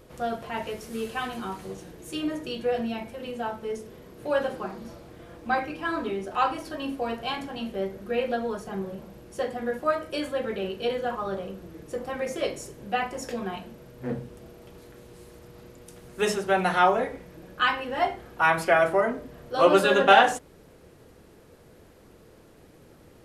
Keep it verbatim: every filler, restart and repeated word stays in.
packet to the accounting office. See Miz Deidre in the activities office for the forms. Mark your calendars, August twenty-fourth and twenty-fifth, grade level assembly. September fourth is Labor Day, it is a holiday. September sixth, back to school night. This has been The Howler. I'm Yvette. I'm Skylar Ford. Lobos are the best.